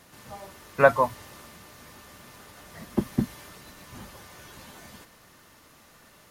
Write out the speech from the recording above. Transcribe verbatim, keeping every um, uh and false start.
Flaco.